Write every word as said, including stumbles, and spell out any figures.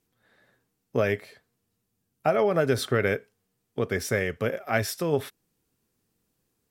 Like, I don't want to discredit what they say, but I still